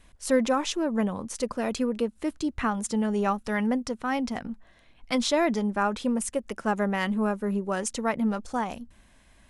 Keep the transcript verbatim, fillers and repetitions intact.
Sir Joshua Reynolds declared he would give fifty pounds to know the author and meant to find him, and Sheridan vowed he must get the clever man, whoever he was, to write him a play.